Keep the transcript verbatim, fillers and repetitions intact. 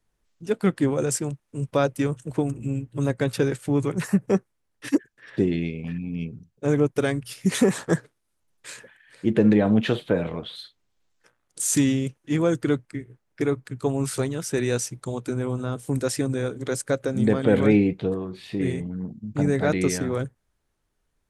Yo creo que igual así un, un patio, un- un- una cancha de fútbol, Sí. algo tranqui. Y tendría muchos perros. Sí, igual creo que creo que como un sueño sería así como tener una fundación de rescate De animal igual, perritos, sí, sí, me y de gatos encantaría. igual.